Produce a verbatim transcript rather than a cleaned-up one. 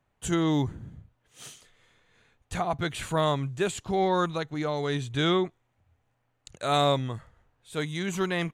to topics from Discord like we always do. Um, so username